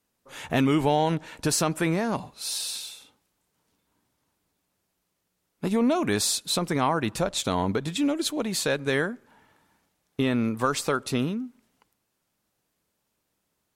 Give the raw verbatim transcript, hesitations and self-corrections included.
and move on to something else. Now you'll notice something I already touched on, but did you notice what he said there in verse thirteen?